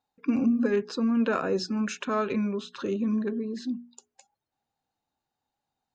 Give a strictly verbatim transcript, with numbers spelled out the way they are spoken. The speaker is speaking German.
Umwälzungen der Eisen- und Stahlindustrie hingewiesen.